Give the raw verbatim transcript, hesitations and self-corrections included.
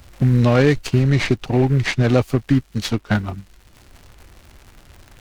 um neue chemische Drogen schneller verbieten zu können.